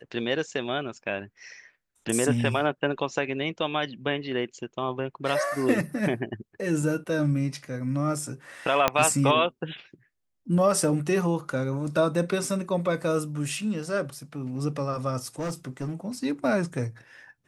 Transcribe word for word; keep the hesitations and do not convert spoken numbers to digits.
Primeiras semanas, cara. Primeira Sim, semana você não consegue nem tomar de- banho direito, você toma banho com o braço duro. exatamente, cara. Nossa, Pra lavar as assim, costas. nossa, é um terror, cara. Eu tava até pensando em comprar aquelas buchinhas, sabe? Que você usa pra lavar as costas, porque eu não consigo mais, cara.